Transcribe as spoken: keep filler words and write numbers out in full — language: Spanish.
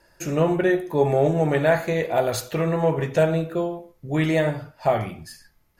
su nombre como un homenaje al astrónomo británico William Huggins.